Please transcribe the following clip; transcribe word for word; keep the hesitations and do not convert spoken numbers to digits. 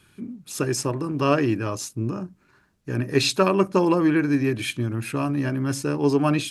sayısaldan daha iyiydi aslında. Yani eşit ağırlık da olabilirdi diye düşünüyorum şu an. Yani mesela o zaman hiç